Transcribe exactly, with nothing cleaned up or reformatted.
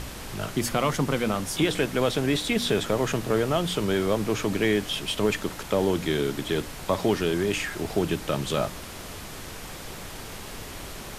Да. И с хорошим провинансом. Если для вас инвестиция, с хорошим провинансом, и вам душу греет строчка в каталоге, где похожая вещь уходит там за